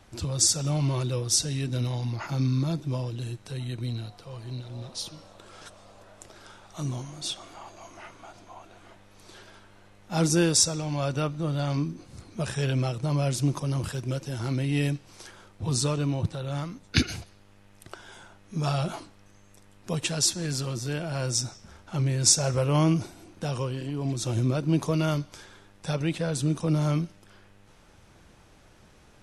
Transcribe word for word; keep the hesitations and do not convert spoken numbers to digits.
و السلام علی سیدنا محمد و آله الطیبین الطاهرین المعصومین. اللهم صل علی محمد و آله. عرض سلام و ادب دارم و خیر مقدم عرض میکنم خدمت همه حضار محترم و با کسب اجازه از همه سروران دقایقی و مزاحمت میکنم. تبریک عرض میکنم